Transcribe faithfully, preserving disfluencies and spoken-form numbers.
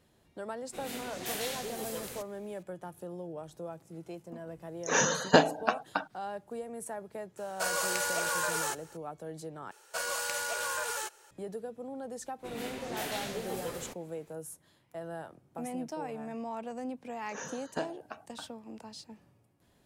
Normalisht është më përveja që më një formë mirë për ta filluar ashtu aktivitetin edhe karrierën, po ku jemi sa i përket projekteve profesionale tua të origjinale. Je duke punu në diçka për momentin apo ende do ja të shku vetës edhe pas një punë? Mendoj me marrë edhe një projekt tjetër, të shohim tash.